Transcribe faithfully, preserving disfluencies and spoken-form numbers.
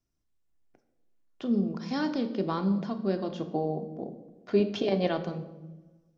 좀 해야 될 게 많다고 해가지고, 뭐, 브이피엔이라든,